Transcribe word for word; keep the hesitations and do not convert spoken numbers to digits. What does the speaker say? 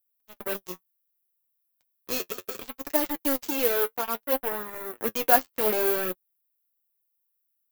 Et, et, et je voulais ajouter aussi euh, par rapport au, au débat sur le